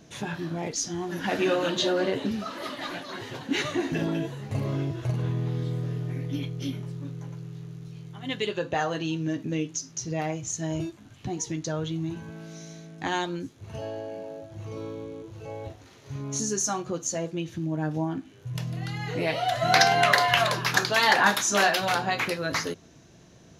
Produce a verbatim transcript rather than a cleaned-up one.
Fucking great song. Hope you all enjoyed it. I'm in a bit of a ballady mood today, so thanks for indulging me. Um, this is a song called Save Me From What I Want. Yeah. I'm glad. I'm just like, oh, I hope people actually...